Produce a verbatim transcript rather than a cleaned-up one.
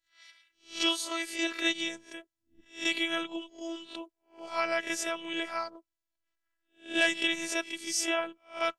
Yo soy fiel creyente de que en algún punto, ojalá que sea muy lejano, la inteligencia artificial va a